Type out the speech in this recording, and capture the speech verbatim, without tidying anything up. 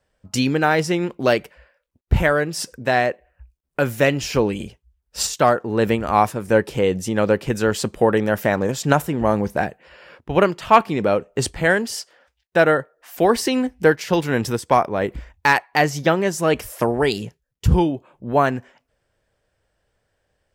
demonizing like parents that eventually start living off of their kids. You know, their kids are supporting their family. There's nothing wrong with that. But what I'm talking about is parents that are forcing their children into the spotlight at as young as like three to one